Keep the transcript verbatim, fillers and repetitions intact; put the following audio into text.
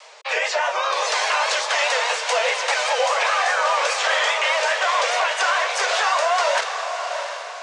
Deja vu, I've just been in this place before. Higher on the street, and I know it's my time to go.